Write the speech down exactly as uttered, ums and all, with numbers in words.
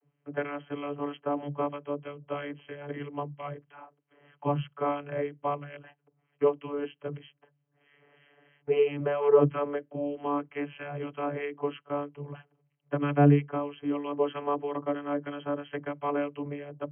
Terassilla on suorastaan mukava toteuttaa itseään ilman paitaa. Koskaan ei palele. Johtuu ystävistä. Niin me odotamme kuumaa kesää, jota ei koskaan tule. Tämä välikausi, jolloin voi saman vuorokauden aikana saada sekä paleltumia että